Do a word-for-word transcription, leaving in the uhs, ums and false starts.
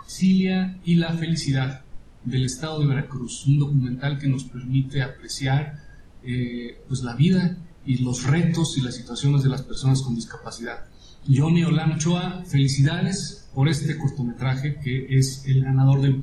Cilia y la felicidad del estado de Veracruz, un documental que nos permite apreciar eh, pues la vida y los retos y las situaciones de las personas con discapacidad. Johnny Olán Ochoa, felicidades por este cortometraje que es el ganador del